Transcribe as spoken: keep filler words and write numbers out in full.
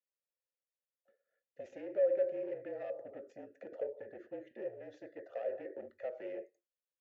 Die Seeberger GmbH produziert getrocknete Früchte, Nüsse, Getreide und Kaffee.